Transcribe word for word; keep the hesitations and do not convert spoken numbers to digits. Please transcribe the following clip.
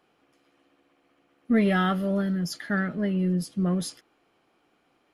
Ryavallen is currently used mostly